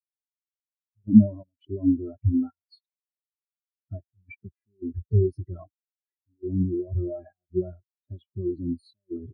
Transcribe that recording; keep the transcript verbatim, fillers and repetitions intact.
I don't know how much longer I can last. I finished the food days ago, and the only water I have left has frozen solid